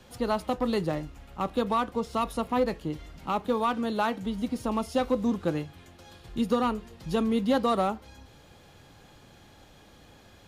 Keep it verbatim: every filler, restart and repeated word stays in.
के रास्ता पर ले जाए, आपके वार्ड को साफ सफाई रखे, आपके वार्ड में लाइट बिजली की समस्या को दूर करे। इस दौरान जब मीडिया द्वारा